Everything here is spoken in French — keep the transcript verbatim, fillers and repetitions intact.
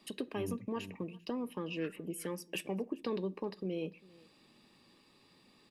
Surtout que, par exemple, moi, je prends du temps, enfin, je fais des séances, je prends beaucoup de temps de repos entre mes,